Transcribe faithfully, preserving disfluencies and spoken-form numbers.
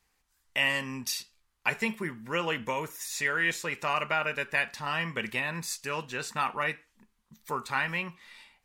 And I think we really both seriously thought about it at that time, but again, still just not right for timing.